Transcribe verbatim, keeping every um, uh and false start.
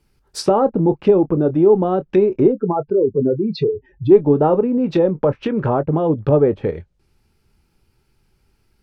સાત મુખ્ય ઉપનદીઓમાં તે એકમાત્ર ઉપનદી છે જે ગોદાવરીની જેમ પશ્ચિમ ઘાટમાં ઉદ્ભવે છે.